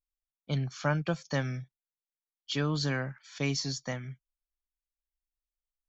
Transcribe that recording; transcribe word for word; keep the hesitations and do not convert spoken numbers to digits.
In front of them, Djoser faces them.